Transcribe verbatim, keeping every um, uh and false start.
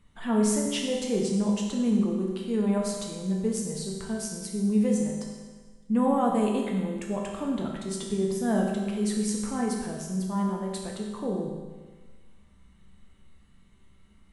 how essential it is not to mingle with curiosity in the business of persons whom we visit, nor are they ignorant what conduct is to be observed in case we surprise persons by an unexpected call.